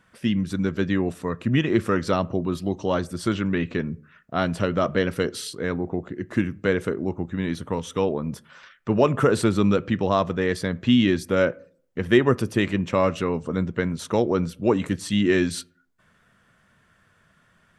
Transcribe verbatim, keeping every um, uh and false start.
themes in the video for community, for example, was localized decision making and how that benefits uh, local could benefit local communities across Scotland. But one criticism that people have of the S N P is that if they were to take in charge of an independent Scotland, what you could see is